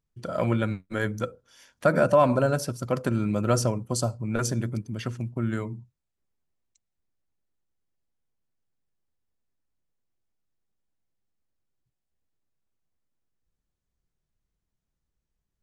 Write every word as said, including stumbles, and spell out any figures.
أول لما يبدأ. فجأة طبعا بلاقي نفسي افتكرت المدرسة والفسح والناس اللي كنت بشوفهم كل يوم.